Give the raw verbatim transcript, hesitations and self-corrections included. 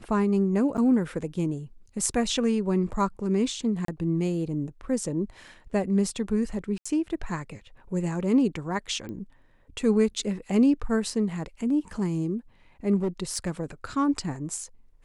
finding no owner for the guinea, especially when proclamation had been made in the prison that Mister Booth had received a packet without any direction, to which if any person had any claim and would discover the contents,